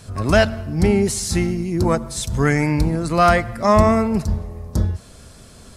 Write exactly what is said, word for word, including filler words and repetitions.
And let me see what spring is like on